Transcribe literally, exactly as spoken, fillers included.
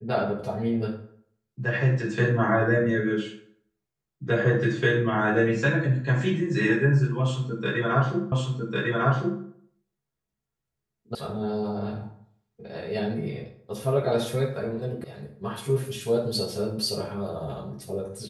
لا، ده بتاع مين ده؟ ده حتة فيلم عالمي يا باشا. ده حتة فيلم عالمي. سنة كان كان في دينزل دينزل واشنطن تقريبا، عارفه واشنطن تقريبا عارفه. بس انا يعني بتفرج على شويه اجنبي، يعني محشور في شويه مسلسلات بصراحه ما اتفرجتش